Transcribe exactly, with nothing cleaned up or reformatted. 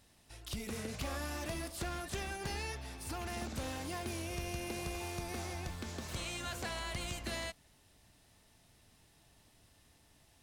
길을 가르쳐주는 손의 방향이 피와 살이 돼.